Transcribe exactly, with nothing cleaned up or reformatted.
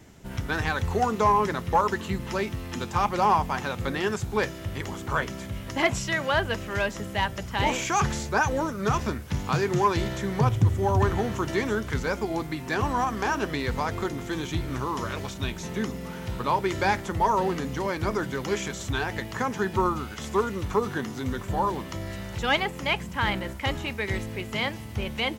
Then I had a corn dog and a barbecue plate, and to top it off, I had a banana split. It was great. That sure was a ferocious appetite. Well, shucks, that weren't nothing. I didn't want to eat too much before I went home for dinner, because Ethel would be downright mad at me if I couldn't finish eating her rattlesnake stew. But I'll be back tomorrow and enjoy another delicious snack at Country Burgers, third and Perkins in McFarland. Join us next time as Country Burgers presents The Adventures